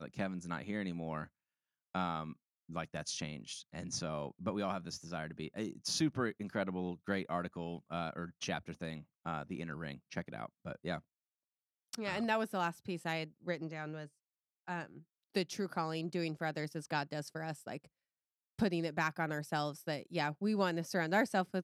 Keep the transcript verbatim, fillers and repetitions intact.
like Kevin's not here anymore, um, like that's changed. And so, but we all have this desire to be. It's super incredible, great article uh, or chapter thing, uh, The Inner Ring. Check it out. But yeah. Yeah, and that was the last piece I had written down was um, the true calling, doing for others as God does for us, like putting it back on ourselves that, yeah, we want to surround ourselves with